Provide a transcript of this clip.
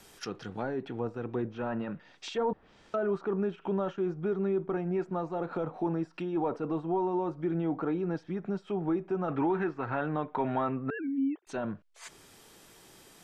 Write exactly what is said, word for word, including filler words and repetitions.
що тривають в Азербайджані. Ще одну медаль у скарбничку нашої збірної приніс Назар Хархун із Києва. Це дозволило збірній України з фітнесу вийти на друге загальнокомандне місце.